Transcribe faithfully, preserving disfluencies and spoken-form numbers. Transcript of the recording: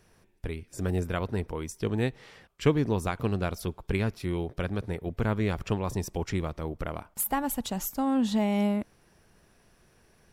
Pri zmene zdravotnej poisťovne, čo viedlo zákonodarcu k prijatiu predmetnej úpravy a v čom vlastne spočíva tá úprava? Stáva sa často, že